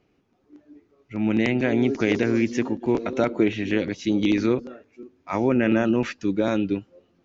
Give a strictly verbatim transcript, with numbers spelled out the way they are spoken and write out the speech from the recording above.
rumunenga imyitwarire idahwitse kuko atakoresheje agakingirizo abonana n'ufite ubwandu.